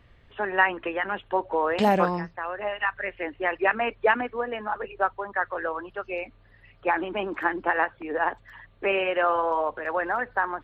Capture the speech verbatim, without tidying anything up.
online, que ya no es poco, ¿eh? Claro. Porque hasta ahora era presencial. Ya me ya me duele no haber ido a Cuenca con lo bonito que es, que a mí me encanta la ciudad, pero pero bueno, estamos